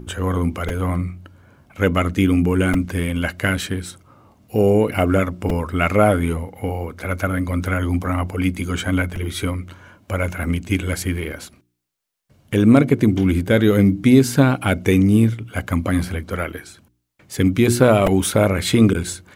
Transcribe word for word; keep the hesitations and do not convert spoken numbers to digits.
llevar de un paredón, repartir un volante en las calles o hablar por la radio o tratar de encontrar algún programa político ya en la televisión para transmitir las ideas. El marketing publicitario empieza a teñir las campañas electorales. Se empieza a usar jingles